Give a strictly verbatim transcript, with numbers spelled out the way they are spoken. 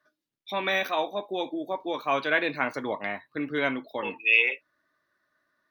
พ่อแม่เขาครอบครัวกูครอบครัวเขาจะได้เดินทางสะดวกไงเพื่อนๆทุกคนโอเค